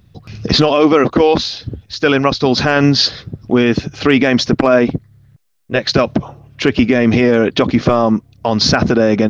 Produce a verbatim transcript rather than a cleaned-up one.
It's not over, of course. It's still in Rustal's hands with three games to play. Next up, tricky game here at Jockey Farm on Saturday against